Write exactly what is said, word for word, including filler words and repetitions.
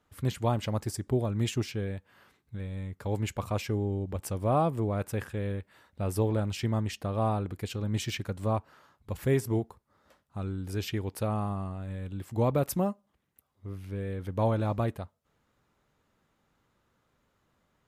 לפני שבועיים שמעתי סיפור על מישהו שקרוב משפחה שהוא בצבא, והוא היה צריך לעזור לאנשים מהמשטרה בקשר למישהי שכתבה בפייסבוק, על זה שהיא רוצה לפגוע בעצמה, ובאו אליה הביתה.